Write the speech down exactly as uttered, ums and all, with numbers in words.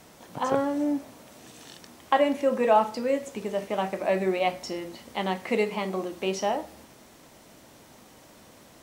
Um, I don't feel good afterwards because I feel like I've overreacted and I could have handled it better.